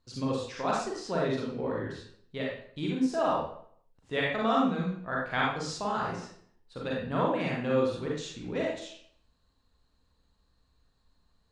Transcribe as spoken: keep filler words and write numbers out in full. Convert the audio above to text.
most trusted slaves and warriors, yet even so, thick among them are countless spies, so that no man knows which be which.